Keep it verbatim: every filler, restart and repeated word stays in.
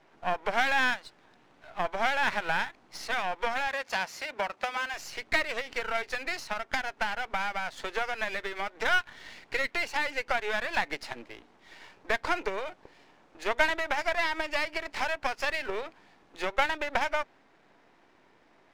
अवहेला अवहेला हला से अवहेला चाषी वर्तमान शिकारी होकर रही सरकार तार बाबा सुजोग नेले भी क्रिटिसाइज करिवारे लागिछंती। देखंतु जोगाण विभाग रे आमे जाइकरी थरे पचारिलु जोगाण विभाग